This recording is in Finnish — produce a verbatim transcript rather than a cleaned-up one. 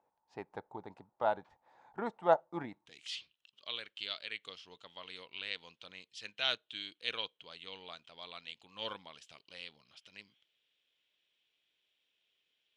sitten kuitenkin päädyt ryhtyä yrittäjiksi. Allergia, erikoisruokavalio, leivonta, niin sen täytyy erottua jollain tavalla niin kuin normaalista leivonnasta. Niin